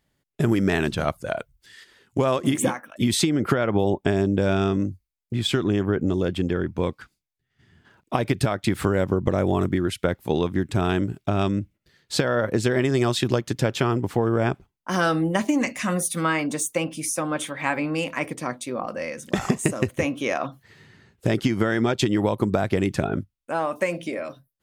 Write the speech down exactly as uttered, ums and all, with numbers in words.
and we manage off that. Well, exactly. you, you seem incredible, and um, you certainly have written a legendary book. I could talk to you forever, but I want to be respectful of your time. Um, Sarah, is there anything else you'd like to touch on before we wrap? Um, nothing that comes to mind. Just thank you so much for having me. I could talk to you all day as well. So thank you. Thank you very much. And you're welcome back anytime. Oh, thank you.